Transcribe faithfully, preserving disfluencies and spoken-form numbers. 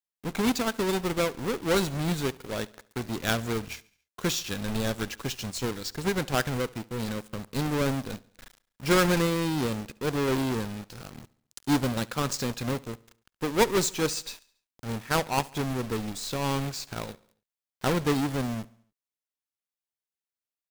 Well, can we talk a little bit about what was music like for the average Christian in the average Christian service? Because we've been talking about people, you know, from England and Germany and Italy and um, even like Constantinople. But what was just, I mean, how often would they use songs? How how would they even